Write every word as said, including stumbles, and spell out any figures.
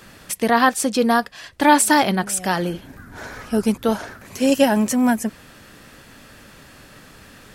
Istirahat sejenak terasa enak sekali. 여긴 또 되게 앙증맞은